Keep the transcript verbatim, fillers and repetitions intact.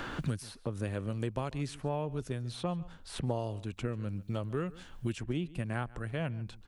movements of the heavenly bodies fall within some small determined number which we can apprehend.